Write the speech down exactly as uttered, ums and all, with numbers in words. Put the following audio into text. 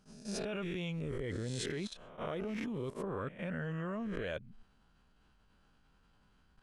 Instead of being a beggar in the streets, why don't you look for work and earn your own bread?